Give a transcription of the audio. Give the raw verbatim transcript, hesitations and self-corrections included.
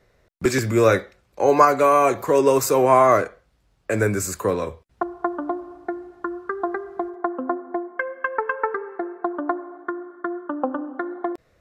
Bitches be like, oh my God, Crollo so hard. And then this is Crollo.